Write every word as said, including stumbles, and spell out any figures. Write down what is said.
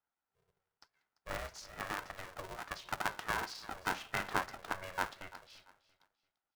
Bates lehrte den Beruf des Stomateurs und war später als Unternehmer tätig.